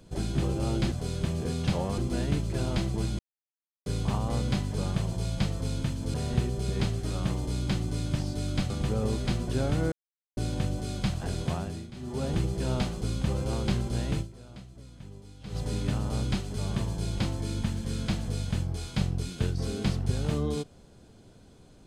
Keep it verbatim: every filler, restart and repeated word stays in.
Put on your torn makeup when you're on the phone. Made big phones, broken dirt. And why do you wake up and put on your makeup? You'll just be on the phone. This is Bill.